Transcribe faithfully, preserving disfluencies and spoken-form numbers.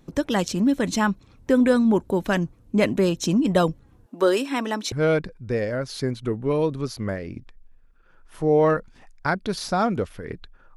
tức là chín mươi phần trăm, tương đương một cổ phần nhận về chín nghìn đồng. Với hai mươi lăm triệu heard there since the world was made. For at the sound of it,